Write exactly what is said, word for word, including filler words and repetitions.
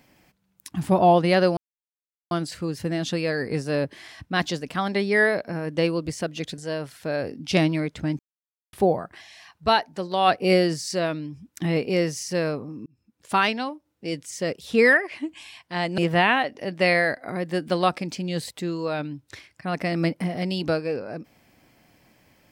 For all the other ones whose financial year is uh, matches the calendar year, uh, they will be subject as of uh, January twenty-fourth. But the law is um, is uh, final. It's uh, here, and that there are the, the law continues to um, kind of like an amoeba.